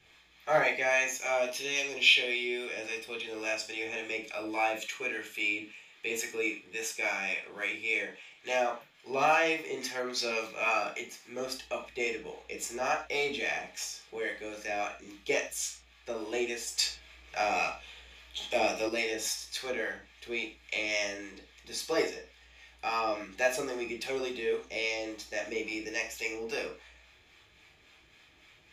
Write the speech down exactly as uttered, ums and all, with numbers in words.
Alright guys, uh, today I'm going to show you, as I told you in the last video, how to make a live Twitter feed. Basically, this guy right here. Now, live in terms of, uh, it's most updatable. It's not Ajax, where it goes out and gets the latest, uh, uh, the latest Twitter tweet and displays it. Um, that's something we could totally do, and that may be the next thing we'll do.